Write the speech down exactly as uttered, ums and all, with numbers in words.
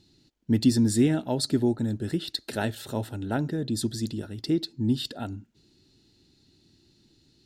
Mit diesem sehr ausgewogenen Bericht greift Frau van Lancker die Subsidiarität nicht an.